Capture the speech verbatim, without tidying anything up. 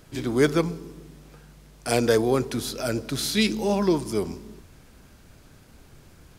with them, and I want to, and to see all of them